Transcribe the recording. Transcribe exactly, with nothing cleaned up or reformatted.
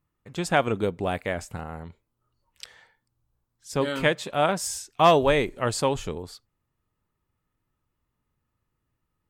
just having a good black ass time. So yeah. Catch us. Oh, wait, our socials.